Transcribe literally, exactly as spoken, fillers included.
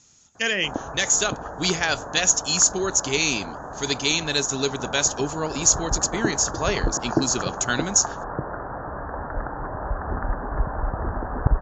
Kidding. Next up, we have Best Esports Game, for the game that has delivered the best overall esports experience to players, inclusive of tournaments,